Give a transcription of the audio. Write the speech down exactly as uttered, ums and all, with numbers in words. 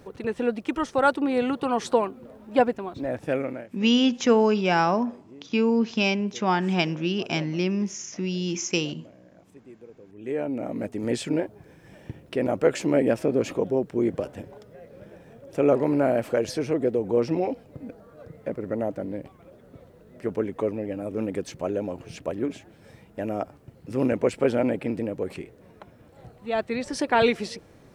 Την εθελοντική προσφορά του Μιελού των Οστών. Για πείτε μας. Ναι, θέλω να... Wee Cho Yao, Kyu Hien Chuan Henry and Lim Sui Se. Αυτή την πρωτοβουλία να με τιμήσουν και να παίξουμε για αυτό το σκοπό που είπατε. Θέλω ακόμη να ευχαριστήσω και τον κόσμο. Έπρεπε να ήταν πιο πολύ κόσμο για να δουν και τους παλέμαχους τους παλιούς, για να δουν πώς παίζανε εκείνη την εποχή. Διατηρήστε σε καλή φυσική